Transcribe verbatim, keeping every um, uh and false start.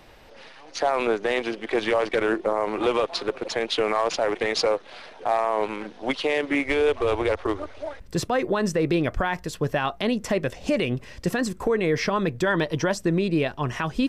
talent is dangerous because you always got to um, live up to the potential and all this type of thing. So um, we can be good, but we got to prove it. Despite Wednesday being a practice without any type of hitting, defensive coordinator Sean McDermott addressed the media on how he